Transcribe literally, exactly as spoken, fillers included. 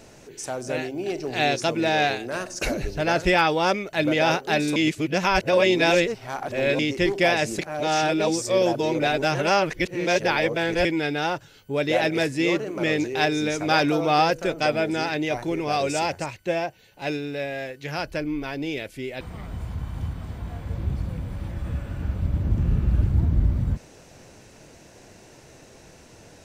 سرزمینی جمهوری قبل ثلاث أعوام المياه اللي فتحت دوينا لتلك السكة لو عضو لظهر كتمة دعما لنا وللمزيد من المعلومات قررنا أن يكونوا هؤلاء تحت الجهات المعنية في